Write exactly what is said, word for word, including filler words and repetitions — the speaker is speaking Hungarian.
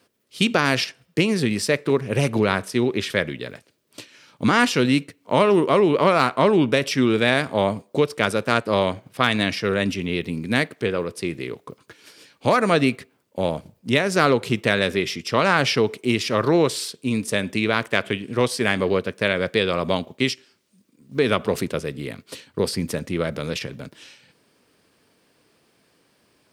hibás pénzügyi szektor reguláció és felügyelet. A második, alul, alul, alulbecsülve a kockázatát a financial engineeringnek, például a cé dé ó-knak. Harmadik, a jelzáloghitelezési csalások és a rossz incentívák, tehát hogy rossz irányba voltak terelve például a bankok is, például a profit az egy ilyen rossz incentíva ebben az esetben.